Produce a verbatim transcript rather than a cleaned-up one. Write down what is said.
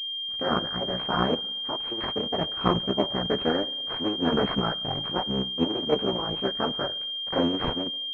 on either side helps you sleep at a comfortable temperature. Sleep Number smart beds let you individualize your comfort, so you sleep